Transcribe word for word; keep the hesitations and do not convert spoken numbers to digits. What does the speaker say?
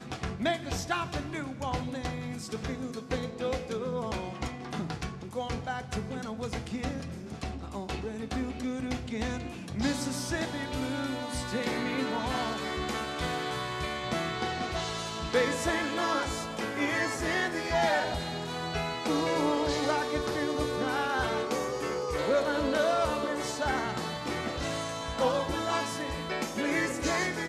Make a stop in New Orleans to feel the big do-do. I'm going back to when I was a kid. I already feel good again. Mississippi blues take me home. Bay Saint Louis is in the air. Ooh, I can feel the pride. Well, I love inside. Oh, Biloxi, please take me.